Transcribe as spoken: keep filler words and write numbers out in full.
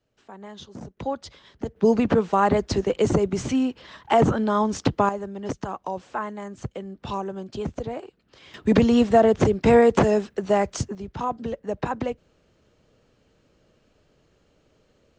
financial support that will be provided to the S A B C as announced by the Minister of Finance in Parliament yesterday. We believe that it's imperative that the public, the public